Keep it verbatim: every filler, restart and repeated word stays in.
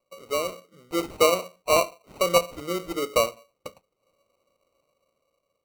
vingt, deux cents à San Martino di Lota.